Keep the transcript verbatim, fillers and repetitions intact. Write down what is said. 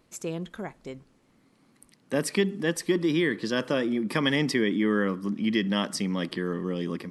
Stand corrected. That's good. That's good to hear, because I thought you coming into it, you were you did not seem like you were really looking